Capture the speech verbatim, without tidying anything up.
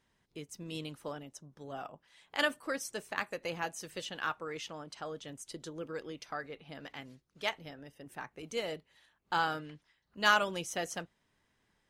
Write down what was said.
it's meaningful and it's a blow. And of course, the fact that they had sufficient operational intelligence to deliberately target him and get him, if in fact they did, um, not only says something